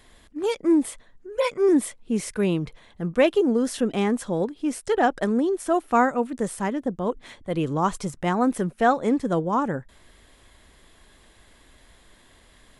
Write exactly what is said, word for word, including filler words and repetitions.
"Mittens! Mittens!" he screamed, and breaking loose from Anne's hold, he stood up and leaned so far over the side of the boat that he lost his balance and fell into the water.